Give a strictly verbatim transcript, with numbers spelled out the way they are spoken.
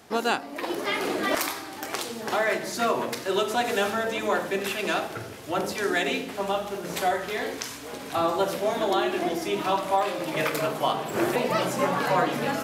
How about that? Alright, so it looks like a number of you are finishing up. Once you're ready, come up to the start here. Uh, let's form a line and we'll see how far we can get from the fly. Okay, let's see how far you get.